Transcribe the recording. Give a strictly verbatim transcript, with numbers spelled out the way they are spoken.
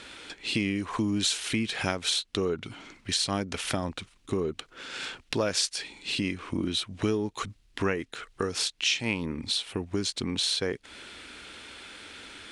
he whose feet have stood beside the fount of good, blessed he whose will could break earth's chains for wisdom's sake.